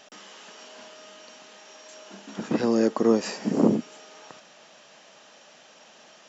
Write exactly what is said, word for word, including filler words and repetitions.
белая кровь